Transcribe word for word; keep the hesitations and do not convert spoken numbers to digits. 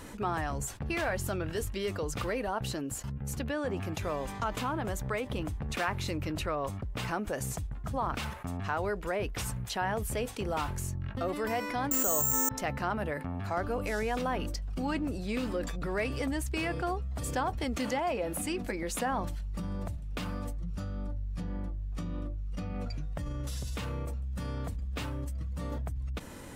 miles. Here are some of this vehicle's great options: stability control, autonomous braking, traction control, compass, clock, power brakes, child safety locks, overhead console, tachometer, cargo area light. Wouldn't you look great in this vehicle? Stop in today and see for yourself.